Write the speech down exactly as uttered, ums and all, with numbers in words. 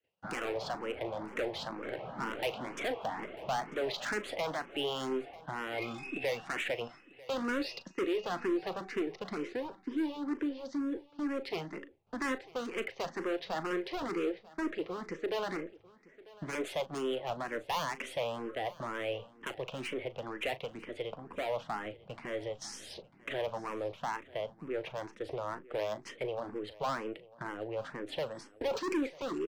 get on the subway and then go somewhere. Uh, I can attempt that, but those trips end up being um, very frustrating. In most cities offering public transportation, he would be using Period Transit. That's the accessible travel alternative for people with disabilities. Then sent me a letter back saying that my application had been rejected because it didn't qualify, because it's kind of a well-known fact that Wheel-Trans does not grant anyone who is blind uh, Wheel-Trans service. The T D C